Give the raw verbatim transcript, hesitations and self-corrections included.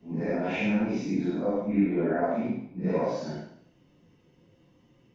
International Institute of Bibliography de Boston.